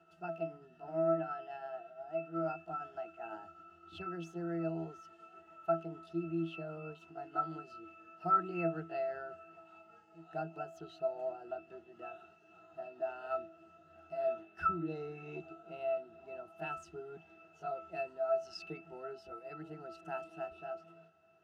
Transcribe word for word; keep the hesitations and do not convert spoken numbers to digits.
fucking born on, uh, I grew up on, like, uh, sugar cereals, fucking T V shows. My mom was hardly ever there. God bless her soul, I loved her to death. And, um, and Kool-Aid, and, you know, fast food. So, and uh, I was a skateboarder, so everything was fast, fast, fast.